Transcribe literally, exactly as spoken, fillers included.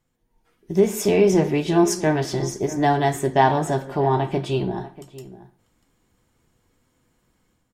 This series of regional skirmishes is known as the Battles of Kawanakajima.